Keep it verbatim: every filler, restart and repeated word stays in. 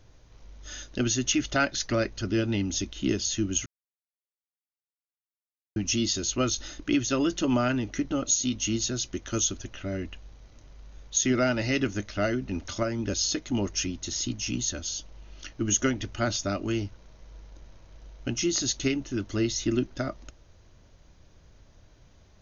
There was a chief tax collector there named Zacchaeus, who was who Jesus was, but he was a little man and could not see Jesus because of the crowd. So he ran ahead of the crowd and climbed a sycamore tree to see Jesus, who was going to pass that way. When Jesus came to the place, he looked up